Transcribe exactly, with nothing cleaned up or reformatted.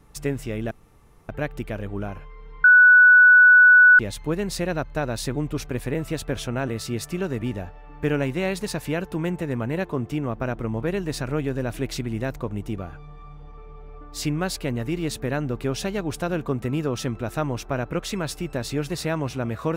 consistencia y la práctica regular. Pueden ser adaptadas según tus preferencias personales y estilo de vida, pero la idea es desafiar tu mente de manera continua para promover el desarrollo de la flexibilidad cognitiva. Sin más que añadir y esperando que os haya gustado el contenido, os emplazamos para próximas citas y os deseamos la mejor